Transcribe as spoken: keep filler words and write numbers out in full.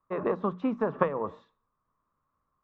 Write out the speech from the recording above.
de esos chistes feos.